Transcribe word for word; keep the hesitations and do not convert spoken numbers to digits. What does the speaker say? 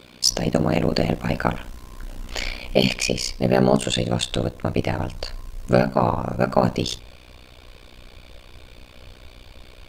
said oma eluteel paigal. Ehk siis me peame otsuseid vastu võtma pidevalt. Väga, väga tihti.